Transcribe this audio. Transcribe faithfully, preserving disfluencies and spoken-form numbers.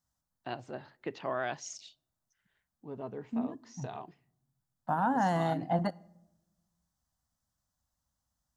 as a guitarist with other folks. So fun. fun. And th-